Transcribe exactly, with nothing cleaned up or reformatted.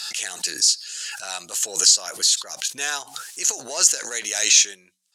counters um, before the site was scrubbed. Now, if it was that radiation